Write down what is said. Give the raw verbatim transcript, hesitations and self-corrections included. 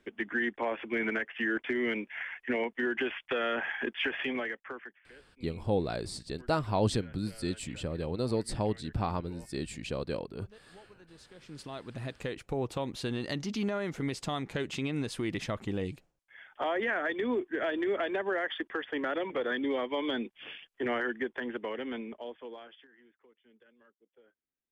a degree possibly in the next year or two, and you know we were just uh, it just seemed like a perfect fit. 延后来的时间，但好险不是直接取消掉。我那时候超级怕他们是直接取消掉的。Discussions like with the head coach Paul Thompson, and, and did you know him from his time coaching in the Swedish Hockey League? Uh, yeah, I knew, I knew, I never actually personally met him, but I knew of him, and you know, I heard good things about him. And also last year he was coaching in Denmark with the